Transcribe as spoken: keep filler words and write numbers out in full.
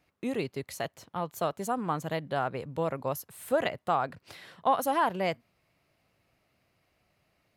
yritykset. Alltså tillsammans räddar vi Borgos företag. Och så här lät